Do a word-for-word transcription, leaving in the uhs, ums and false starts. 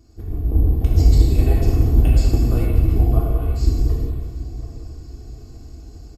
Seems to be an excellent, excellent play for fullback race.